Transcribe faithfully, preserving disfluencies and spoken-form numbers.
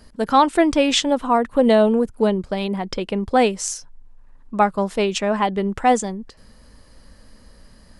The confrontation of Hardquanonne with Gwynplaine had taken place. Barkilphedro had been present.